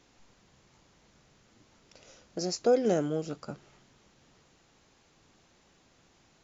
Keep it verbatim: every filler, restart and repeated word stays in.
застольная музыка